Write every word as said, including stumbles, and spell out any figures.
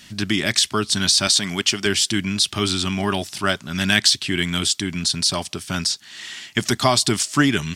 to be experts in assessing which of their students poses a mortal threat and then executing those students in self-defense. If the cost of freedom